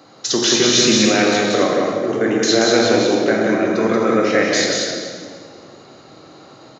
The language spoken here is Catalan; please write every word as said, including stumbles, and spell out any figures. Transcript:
Construccions similars però organitzades al voltant d'una torre de defensa.